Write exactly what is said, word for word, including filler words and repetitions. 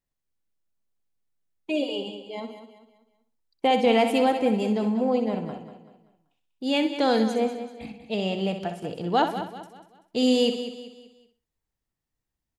Sí, yo. O sea, yo la sigo atendiendo muy normal. Y entonces eh, le pasé el waffle. Y